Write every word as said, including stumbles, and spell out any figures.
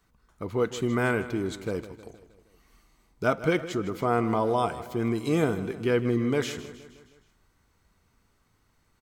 of what humanity is capable. That picture defined my life. In the end, it gave me mission.